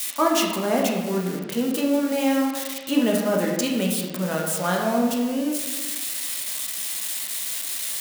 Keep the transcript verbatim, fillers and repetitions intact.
Aren't you glad you wore your pink gown now, even if Mother did make you put on flannel underneath?